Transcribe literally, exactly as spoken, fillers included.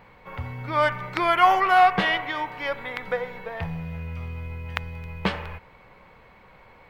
Good, good old loving you give me, baby.